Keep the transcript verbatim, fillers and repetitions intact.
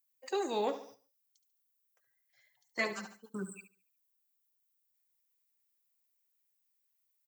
Que eu vou. Até